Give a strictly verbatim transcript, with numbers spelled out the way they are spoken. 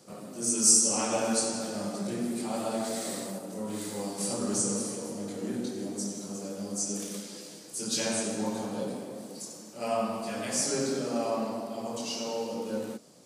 Uh, this is the highlight, uh, the big, big highlight, uh, probably for the rest of, of my career, to be honest, because I know it's a, it's a chance that won't come back. Um, yeah, next to it, um, I want to show that